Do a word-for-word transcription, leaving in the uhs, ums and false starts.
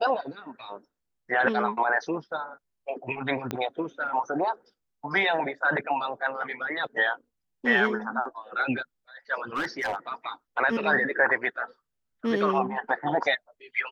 kan nggak gampang. Ya ada tanamannya susah, gunting-guntingnya susah. Maksudnya hobi yang bisa dikembangkan lebih banyak ya. Ya hmm. misalkan olahraga, baca, menulis ya nggak apa-apa. Karena itu kan hmm. jadi kreativitas. Tapi hmm. kalau hobi spesifik kayak hobi